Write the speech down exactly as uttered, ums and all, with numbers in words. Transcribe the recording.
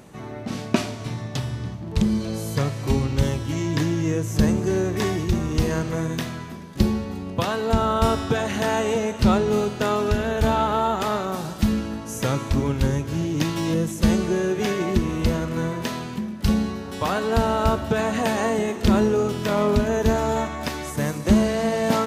සකුණ ගිය සැඟවී යන පලා පැහැයේ කළු තවරා සකුණ ගිය සැඟවී යන පලා පැහැයේ කළු තවරා සැඳෑ